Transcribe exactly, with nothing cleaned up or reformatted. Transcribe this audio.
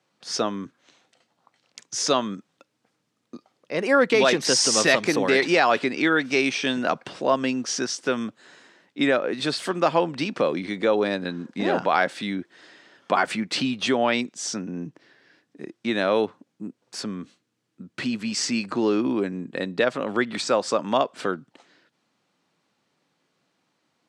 some some an irrigation like system of some sort. Yeah, like an irrigation, a plumbing system. You know, just from the Home Depot, you could go in and you yeah. know buy a few buy a few T-joints and you know some P V C glue and and definitely rig yourself something up for